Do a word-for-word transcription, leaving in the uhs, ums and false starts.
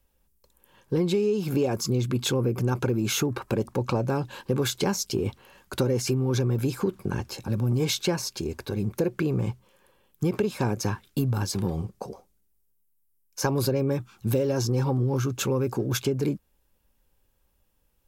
Lenže je ich viac, než by človek na prvý šup predpokladal, lebo šťastie, ktoré si môžeme vychutnať, alebo nešťastie, ktorým trpíme, neprichádza iba zvonku. Samozrejme, veľa z neho môžu človeku uštedriť,